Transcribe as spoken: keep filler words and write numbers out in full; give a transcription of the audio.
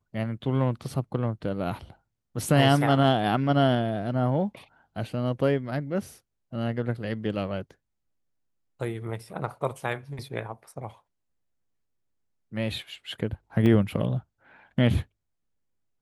يعني طول ما بتصحى كل ما بتبقى احلى. بس أنا يا عم، ماشي يا عم. انا يا عم انا انا اهو، عشان انا طيب معاك، بس انا هجيب لك لعيب بيلعب عادي. طيب ماشي، انا اخترت لعيب مش بيلعب بصراحة. ماشي، مش مشكلة، هجيبه ان شاء الله. ماشي.